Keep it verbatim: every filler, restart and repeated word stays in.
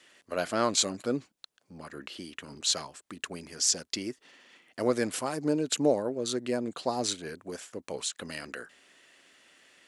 "But I found something," muttered he to himself between his set teeth, and within five minutes more was again closeted with the post commander.